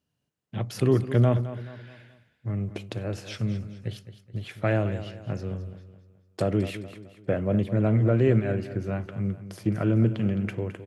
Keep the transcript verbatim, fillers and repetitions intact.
Absolut, genau. Und der ist schon echt nicht feierlich. Also dadurch werden wir nicht mehr lange überleben, ehrlich gesagt, und ziehen alle mit in den Tod.